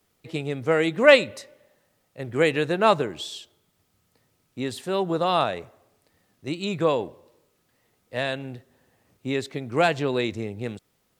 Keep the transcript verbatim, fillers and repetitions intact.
making him very great and greater than others. He is filled with I, the ego, and he is congratulating himself